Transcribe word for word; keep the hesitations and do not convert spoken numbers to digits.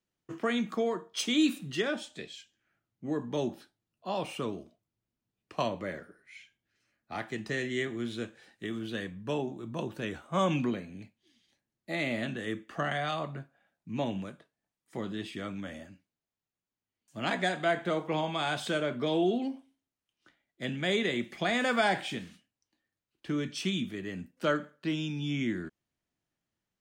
Supreme Court Chief Justice were both also pallbearers. I can tell you it was a, it was a both, both a humbling and a proud moment for this young man. When I got back to Oklahoma, I set a goal and made a plan of action to achieve it in thirteen years.